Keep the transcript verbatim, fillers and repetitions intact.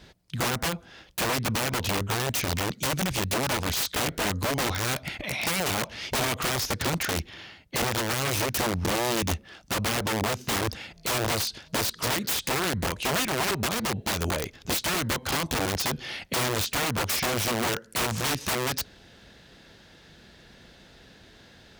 Grandpa, to read the Bible to your grandchildren, even if you do it over Skype or Google ha- Hangout, you know, across the country. And it allows you to read the Bible with them. And this, this great storybook. You read a real Bible, by the way. The storybook complements it, and the storybook shows you where everything that's